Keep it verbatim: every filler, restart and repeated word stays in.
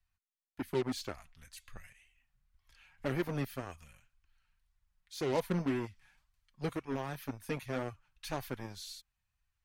Before we start, let's pray. Our Heavenly Father, so often we look at life and think how tough it is,